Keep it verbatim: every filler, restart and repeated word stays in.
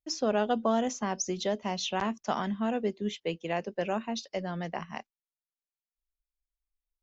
سراغ بار سبزیجاتش رفت تا آنها را به دوش بگیرد و به راهش ادامه دهد.